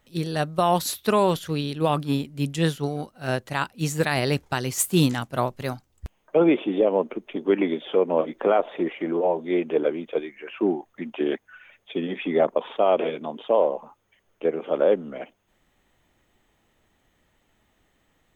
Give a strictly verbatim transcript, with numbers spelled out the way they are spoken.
il vostro sui luoghi di Gesù eh, tra Israele e Palestina proprio. Noi visitiamo tutti quelli che sono i classici luoghi della vita di Gesù, quindi significa passare, non so, Gerusalemme,